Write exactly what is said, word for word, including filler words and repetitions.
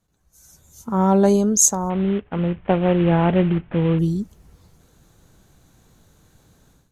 ஆலயம் சாமி அமைத்தவர் யாரடி தோழி?